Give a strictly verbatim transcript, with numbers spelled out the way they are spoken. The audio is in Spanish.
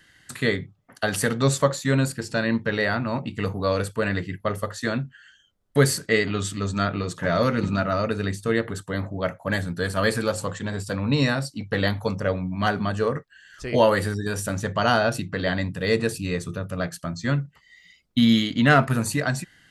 que al ser dos facciones que están en pelea, ¿no? Y que los jugadores pueden elegir cuál facción, pues eh, los, los, na- los creadores, los narradores de la historia, pues pueden jugar con eso. Entonces, a veces las facciones están unidas y pelean contra un mal mayor, o Sí. a veces ellas están separadas y pelean entre ellas, y de eso trata la expansión. Y, y nada, pues han, si- han sido